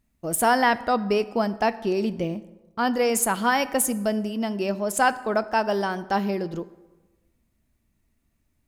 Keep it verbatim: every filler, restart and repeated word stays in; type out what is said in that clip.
ಹೊಸ ಲ್ಯಾಪ್ಟಾಪ್ ಬೇಕು ಅಂತ ಕೇಳಿದ್ದೆ, ಆದ್ರೆ ಸಹಾಯಕ ಸಿಬ್ಬಂದಿ ನಂಗೆ ಹೊಸಾದ್ ಕೊಡಕ್ಕಾಗಲ್ಲ ಅಂತ ಹೇಳುದ್ರು.